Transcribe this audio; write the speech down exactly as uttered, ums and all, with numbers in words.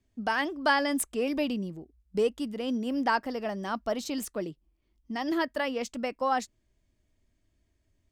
Bank balance ಕೇಳ್ಬೇಡಿ ನೀವು. ಬೇಕಿದ್ರೆ ನಿಮ್ ದಾಖಲೆಗಳನ್ನ ಪರಿಶೀಲಿಸ್ಕೊಳಿ. ನನ್ಹತ್ರ ಎಷ್ಟ್ ಬೇಕೋ ಅಷ್ಟ್